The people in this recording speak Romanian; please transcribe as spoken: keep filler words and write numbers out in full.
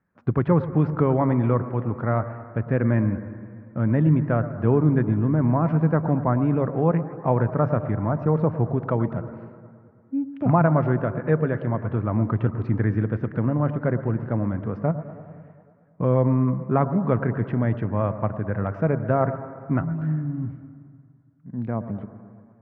După ce au spus că oamenii lor pot lucra pe termen nelimitat de oriunde din lume, majoritatea companiilor ori au retras afirmația, ori s-au făcut ca uitat. Da. Marea majoritate. Apple i-a chemat pe toți la muncă cel puțin trei zile pe săptămână, nu mai știu care e politica în momentul ăsta. La Google cred că ce mai e ceva parte de relaxare, dar na. Da, pentru